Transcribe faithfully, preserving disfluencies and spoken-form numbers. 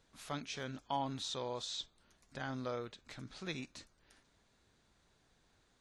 function on source download complete,